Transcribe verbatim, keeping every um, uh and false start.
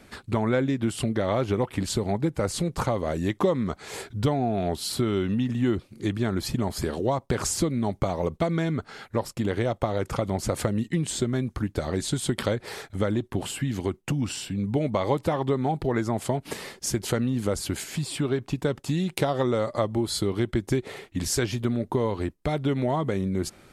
dans l'allée de son garage alors qu'il se rendait à son travail. Et comme dans ce milieu, eh bien, le silence est roi, personne n'en parle, pas même lorsqu'il réapparaîtra dans sa famille une semaine plus tard. Et ce secret va les poursuivre tous. Une bombe à retardement pour les enfants. Cette famille va se fissurer petit à petit. Karl a beau se répéter « il s'agit de mon corps et pas de moi », ben, il ne